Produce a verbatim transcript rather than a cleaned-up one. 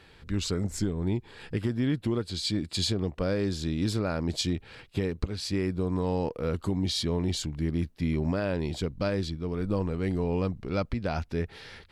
più sanzioni e che addirittura ci, ci siano paesi islamici che presiedono eh, commissioni su diritti umani, cioè paesi dove le donne vengono lapidate